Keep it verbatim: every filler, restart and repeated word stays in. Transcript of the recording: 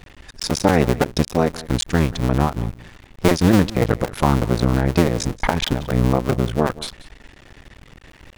society that dislikes constraint and monotony. He is an imitator but fond of his own ideas and passionately in love with his works.